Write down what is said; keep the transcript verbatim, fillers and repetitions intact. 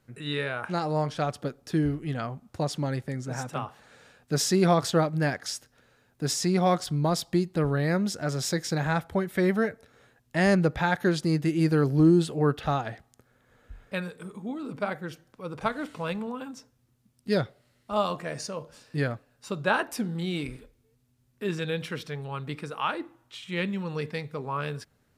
Yeah. Not long shots, but two, you know, plus money things that it's happen. Tough. The Seahawks are up next. The Seahawks must beat the Rams as a six and a half point favorite, and the Packers need to either lose or tie. And who are the Packers? Are the Packers playing the Lions? Yeah. Oh, okay. So yeah. So that to me is an interesting one because I genuinely think the Lions